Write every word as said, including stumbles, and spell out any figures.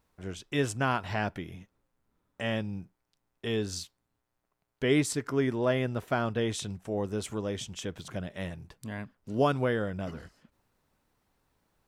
is not happy and is basically laying the foundation for this relationship is going to end right. one way or another.